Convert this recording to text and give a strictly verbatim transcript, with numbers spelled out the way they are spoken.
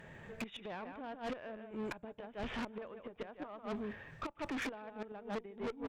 geschwärmt hat. Ähm, aber das, das haben wir uns jetzt erstmal auf den Kopf geschlagen, solange wir den Hund